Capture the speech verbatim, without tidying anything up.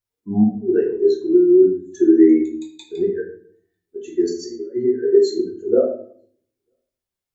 molding is glued to the veneer. But you can see right here, it's lifted up.